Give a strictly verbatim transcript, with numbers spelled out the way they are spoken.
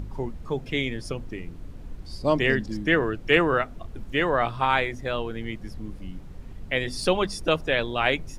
co- cocaine or something. Something. They're, they were they were they were high as hell when they made this movie, and there's so much stuff that I liked